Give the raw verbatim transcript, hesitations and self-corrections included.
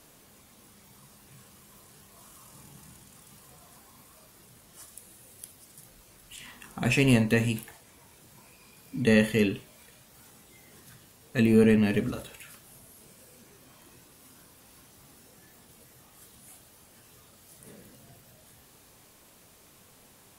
عشان ينتهي داخل اليورينري بلادر.